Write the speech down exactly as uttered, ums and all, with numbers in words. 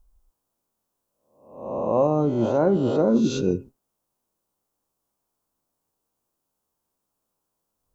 Aa, güzel güzel bir şey.